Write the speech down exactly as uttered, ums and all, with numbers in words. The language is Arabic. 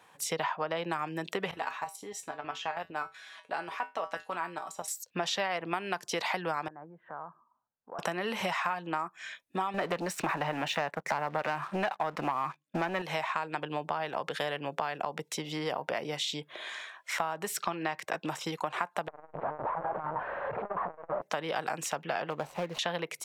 تصير حوالينا عم ننتبه لأحاسيسنا لمشاعرنا، لأنه حتى وقت تكون عنا قصص مشاعر منا كتير حلوة عم نعيشها، وقت نلهي حالنا ما عم نقدر نسمح لهالمشاعر تطلع لبرا، نقعد معها، ما نلهي حالنا بالموبايل أو بغير الموبايل أو بالتي في أو بأي شيء. فديسكونكت قد ما فيكم حتى بالطريقة الأنسب له. بس هيدي شغلة كتير